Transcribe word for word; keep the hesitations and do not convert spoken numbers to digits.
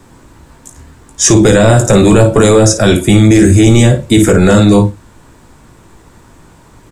Superadas tan duras pruebas, al fin Virginia y Fernando